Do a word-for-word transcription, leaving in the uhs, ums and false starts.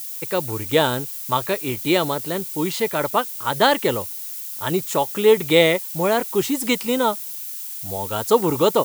एका भुरग्यान म्हाका ए.टी.एमांतल्यान पयशे काडपाक आदार केलो आनी चॉकलेट घे म्हळ्यार कशींच घेतली ना. मोगाचो भुरगो तो.